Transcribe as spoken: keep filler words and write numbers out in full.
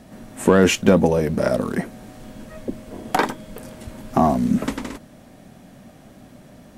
fresh double A battery. Um,